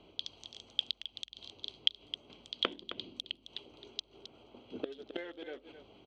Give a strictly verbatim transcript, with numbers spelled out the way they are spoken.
There's a fair bit of